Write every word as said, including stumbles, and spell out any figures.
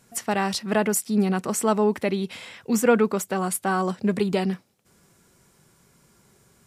farář v Radostíně nad Oslavou, který u zrodu kostela stál. Dobrý den.